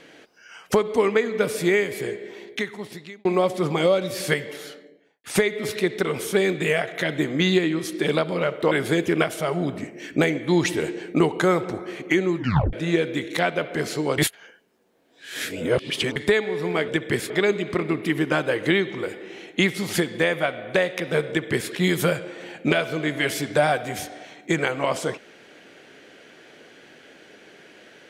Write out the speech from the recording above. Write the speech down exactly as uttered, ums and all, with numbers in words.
Foi por meio da ciência que conseguimos nossos maiores feitos, feitos que transcendem a academia e os laboratórios presentes na saúde, na indústria, no campo e no dia a dia de cada pessoa. Temos uma grande produtividade agrícola. Isso se deve a décadas de pesquisa nas universidades e na nossa